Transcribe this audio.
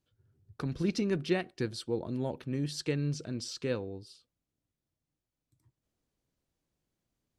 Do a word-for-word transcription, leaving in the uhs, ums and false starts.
Completing objectives will unlock new skins and skills.